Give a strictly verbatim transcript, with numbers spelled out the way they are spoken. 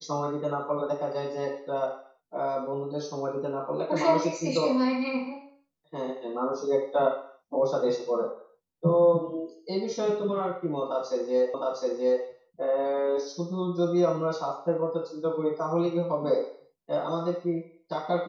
সময় দিতে না পারলে দেখা যায় যে একটা আহ বন্ধুদের সময় দিতে না পারলে একটা মানসিক অশান্তির কিন্তু সৃষ্টি হয়, হ্যাঁ, হ্যাঁ। হ্যাঁ হ্যাঁ মানসিক একটা অবসাদ এসে পড়ে। তো উম, এই বিষয়ে তোমার আর কি মত আছে যে মত আছে যে আহ, শুধু যদি আমরা স্বাস্থ্যের কথা চিন্তা করি তাহলে কি হবে? আহ, আমাদের কি টাকার